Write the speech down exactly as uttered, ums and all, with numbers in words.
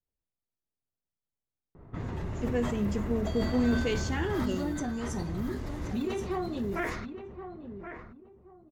Tipo assim, tipo, com o punho fechado?